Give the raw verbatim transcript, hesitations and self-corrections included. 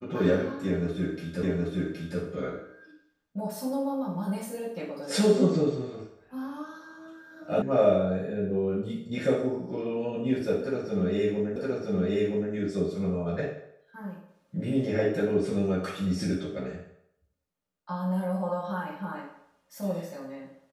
ことをやるっていう話を聞いた話を聞いたことがある。もうそのまま真似するっていうことですか？そうそうそうそうそう。ああまあ、あの に, にカ国語のニュースだったらその英語のたらその英語のニュースをそのままね、はい、耳に入ったのをそのまま口にするとかね。ああなるほど、はいはい、そうですよね。